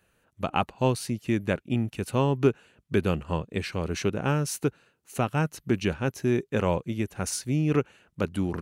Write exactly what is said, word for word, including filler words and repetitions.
و ابحاثی که در این کتاب بدانها اشاره شده است فقط به جهت ارائه تصویر و دور